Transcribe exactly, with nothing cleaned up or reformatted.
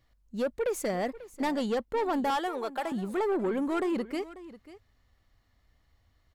எப்படி சார், நாங்க எப்போ வந்தாலும் உங்க கடை இவ்வளவு ஒழுங்கோட இருக்கு?